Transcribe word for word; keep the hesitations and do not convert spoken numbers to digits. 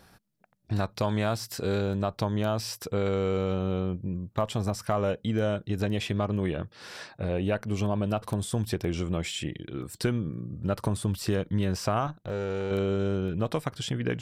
Natomiast, natomiast patrząc na skalę, ile jedzenia się marnuje, jak dużo mamy nadkonsumpcję tej żywności, w tym nadkonsumpcję mięsa, no to faktycznie widać,